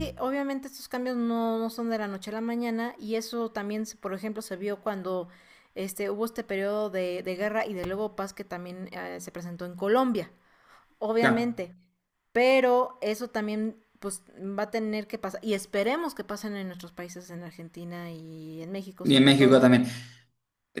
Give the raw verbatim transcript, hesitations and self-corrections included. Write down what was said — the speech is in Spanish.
Obviamente estos cambios no, no son de la noche a la mañana, y eso también, por ejemplo, se vio cuando este, hubo este periodo de, de guerra y de luego paz que también eh, se presentó en Colombia, obviamente, claro. Pero eso también pues va a tener que pasar, y esperemos que pasen en nuestros países, en Argentina y en México. Y en México todo. También.